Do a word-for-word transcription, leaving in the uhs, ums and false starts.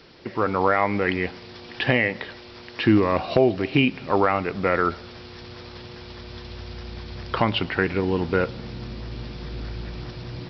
apron around the tank to uh, hold the heat around it better. Concentrate it a little bit.